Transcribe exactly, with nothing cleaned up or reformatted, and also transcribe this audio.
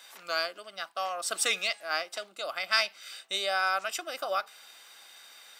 Đấy, lúc mà nhạc to sầm sình ấy, đấy, trông kiểu hay hay. Thì uh, nói chung là cái khẩu